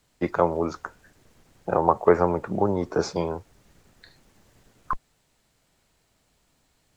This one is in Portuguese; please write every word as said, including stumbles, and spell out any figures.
fica a música. É uma coisa muito bonita, assim.